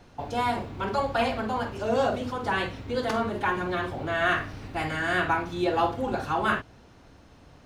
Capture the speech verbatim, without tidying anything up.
แจ้งมันต้องเป๊ะมันต้องเออพี่เข้าใจพี่เข้าใจว่ามันเป็นการทำงานของนาแต่นาบางทีเราพูดกับเขาอะ